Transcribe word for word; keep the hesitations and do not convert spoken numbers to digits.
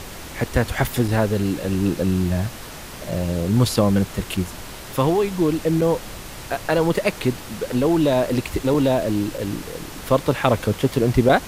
حتى تحفز هذا المستوى من التركيز. فهو يقول إنه أنا متأكد لولا لولا فرط الحركة وتشتت الانتباه